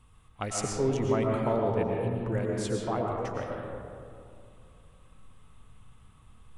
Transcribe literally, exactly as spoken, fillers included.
I suppose you might call it an inbred survival trait.